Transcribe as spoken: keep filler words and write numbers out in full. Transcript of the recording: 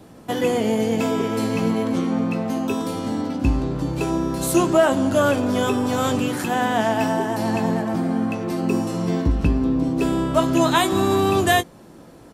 suba ngoon ñoom ñoo ngi xaar waxtu añ